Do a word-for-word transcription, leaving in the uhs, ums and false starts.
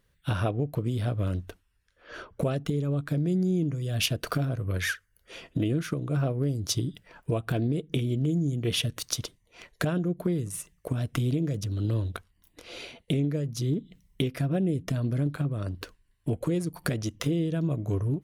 ahabw'okubiiha abantu. Kwateera Wakame enyindo yashatuka aha rubaju. Niyo nshonga ahabw'enki Wakame eine enyindo eshatukire kandi okwezi kwateera engagi munonga. Engagi ekaba neetambura nk'abantu, okwezi kukagiteera amaguru